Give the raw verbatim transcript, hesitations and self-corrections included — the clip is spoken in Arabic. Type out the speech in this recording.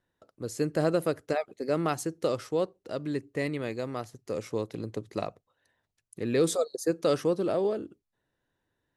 بس انت هدفك تع- تجمع ست اشواط قبل التاني ما يجمع ست اشواط اللي انت بتلعبه. اللي يوصل لست اشواط الاول